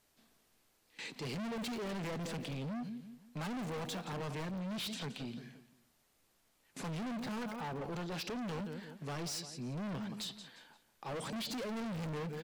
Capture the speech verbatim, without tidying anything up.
Der Himmel und die Erde werden vergehen, meine Worte aber werden nicht vergehen. Von jenem Tag aber oder der Stunde weiß niemand, auch nicht die Engel im Himmel,